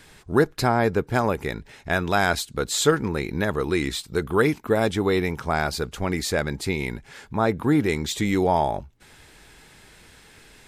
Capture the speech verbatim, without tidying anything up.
Riptide the Pelican, and last but certainly never least, the great graduating class of twenty seventeen, my greetings to you all.